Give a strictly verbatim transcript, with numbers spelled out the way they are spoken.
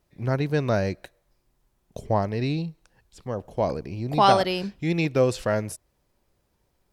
not even like quantity. It's more of quality. You need quality. That, you need those friends.